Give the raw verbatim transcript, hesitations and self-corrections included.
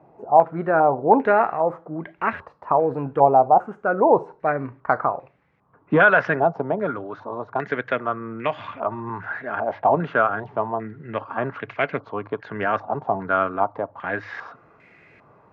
Auch wieder runter auf gut achttausend Dollar. Was ist da los beim Kakao? Ja, da ist eine ganze Menge los. Also das Ganze wird dann, dann noch ähm, ja, erstaunlicher eigentlich, wenn man noch einen Schritt weiter zurückgeht zum Jahresanfang. Da lag der Preis